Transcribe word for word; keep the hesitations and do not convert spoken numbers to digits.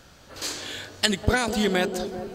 En ik praat hier met